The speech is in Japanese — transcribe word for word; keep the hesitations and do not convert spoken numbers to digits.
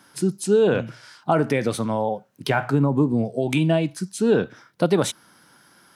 つつ、うん、ある程度その逆の部分を補いつつ、例えば